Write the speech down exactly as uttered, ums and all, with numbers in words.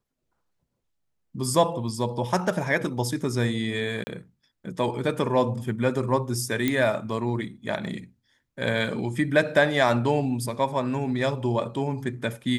بالظبط بالظبط. وحتى في الحاجات البسيطة زي توقيتات الرد، في بلاد الرد السريع ضروري يعني. آه، وفي بلاد تانية عندهم ثقافة انهم ياخدوا وقتهم في التفكير.